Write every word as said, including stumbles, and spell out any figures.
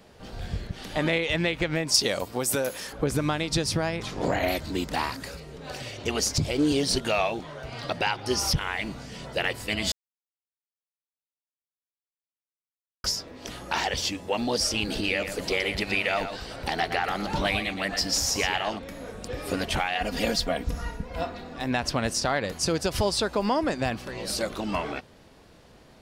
And they and they convinced you. Was the was the money just right? Drag me back. It was ten years ago, about this time, that I finished. I had to shoot one more scene here for Danny DeVito, and I got on the plane and went to Seattle for the tryout of Hairspray. And that's when it started. So it's a full circle moment then for you. Full circle moment.